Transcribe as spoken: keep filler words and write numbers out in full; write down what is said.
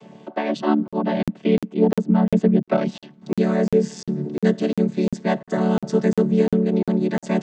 bei Shampoo oder empfehlt ihr, dass man reserviert bei euch? Ja, es ist natürlich empfehlenswert, da zu reservieren, wenn ihr an jeder Zeit